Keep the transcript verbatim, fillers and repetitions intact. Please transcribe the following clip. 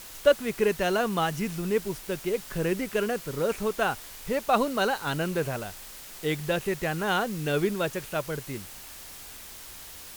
पुस्तक विक्रेत्याला माझी जुनी पुस्तके खरेदी करण्यात रस होता हे पाहून मला आनंद झाला. एकदाचे त्यांना नवीन वाचक सापडतील.